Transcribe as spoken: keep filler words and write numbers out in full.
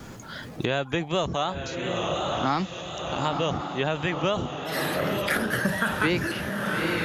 You have big buff, huh? نعم. You have buff. You have big buff. Big.